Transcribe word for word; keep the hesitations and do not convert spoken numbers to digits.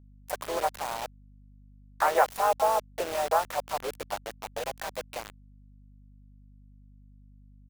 สักครู่นะครับอยากทราบว่าเป็นไงบ้างครับความรู้สึกหลังจากได้รับการบริการ